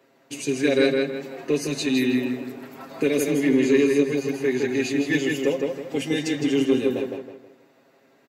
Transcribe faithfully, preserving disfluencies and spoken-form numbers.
Przez wiarę to, co Ci teraz mówimy, że jest zapewne w Twoich grzech. Jeśli uwierzysz w to, po śmierci pójdziesz do nieba.